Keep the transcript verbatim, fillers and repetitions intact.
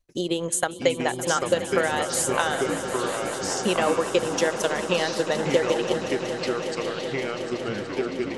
eating something eating that's not something good for us. Um, you know, we're getting germs on our hands, and then they're getting.